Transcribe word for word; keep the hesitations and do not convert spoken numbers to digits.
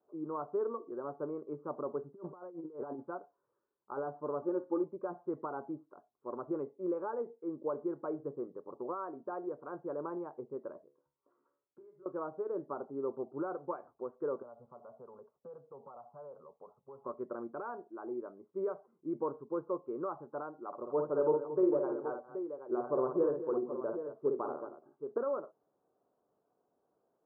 y no hacerlo, y además también esa proposición para ilegalizar a las formaciones políticas separatistas, formaciones ilegales en cualquier país decente, Portugal, Italia, Francia, Alemania, etcétera, etcétera. ¿Qué es lo que va a hacer el Partido Popular? Bueno, pues creo que no hace falta ser un experto para saberlo. Por supuesto que tramitarán la ley de amnistía y por supuesto que no aceptarán la propuesta de Vox de ilegalizar las formaciones políticas separatistas. Pero bueno,